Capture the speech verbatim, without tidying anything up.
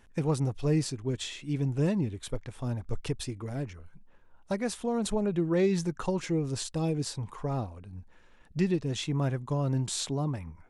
It wasn't the place at which even then you'd expect to find a Poughkeepsie graduate. I guess Florence wanted to raise the culture of the Stuyvesant crowd, and did it as she might have gone in slumming,